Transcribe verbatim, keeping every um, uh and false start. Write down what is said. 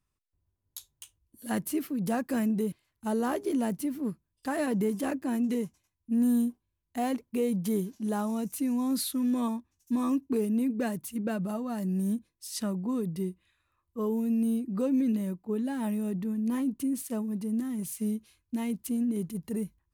lateef jákàndé aláàjì lateef káyọ̀dé jákàndé ní L K J làwọn tí wọ́n sún mọ́ mọ́ ń pè nígbà tí bàbá wà ní Sango-Ọ̀tà. Òun ni gómìnà Èkó láàrin ọdún nineteen seventy-nine sí nineteen eighty-three.